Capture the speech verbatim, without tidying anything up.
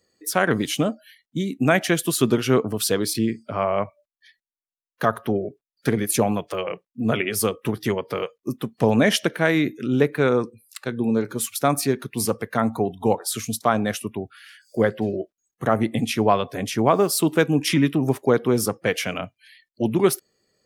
царевична и най-често съдържа в себе си а, както традиционната, нали, за тортилата пълнеж, така и лека, как да го нарека, субстанция като запеканка отгоре. Всъщност това е нещото, което прави енчиладата енчилада, съответно чилито, в което е запечена. От друга